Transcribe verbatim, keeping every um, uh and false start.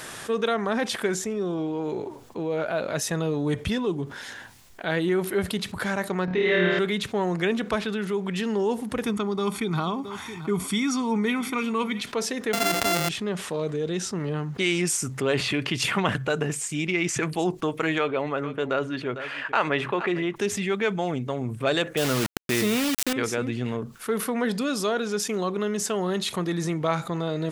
O dramático, assim, o, o, a, a cena, o epílogo. Aí eu, eu fiquei tipo, caraca, eu matei ela. Eu joguei tipo uma grande parte do jogo de novo pra tentar mudar o final. Mudar o final. Eu fiz o mesmo final de novo e tipo, aceitei. Eu falei, pô, o bicho não é foda, era isso mesmo. Que isso, tu achou que tinha matado a Ciri e aí você voltou pra jogar mais um pedaço do jogo. Ah, mas de qualquer jeito esse jogo é bom, então vale a pena você sim, sim, jogado sim. de novo. Foi, foi umas duas horas, assim, logo na missão antes, quando eles embarcam na... na